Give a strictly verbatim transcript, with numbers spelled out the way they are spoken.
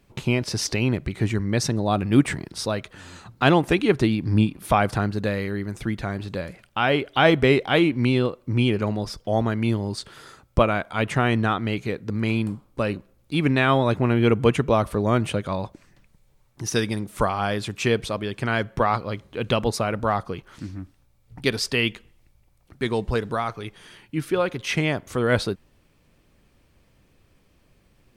can't sustain it because you're missing a lot of nutrients. Like, I don't think you have to eat meat five times a day or even three times a day. I I ba- I eat meal meat at almost all my meals, but I, I try and not make it the main, like, even now, like when I go to Butcher Block for lunch, like I'll, instead of getting fries or chips, I'll be like, can I have bro- like a double side of broccoli? Mm-hmm. Get a steak, big old plate of broccoli. You feel like a champ for the rest of the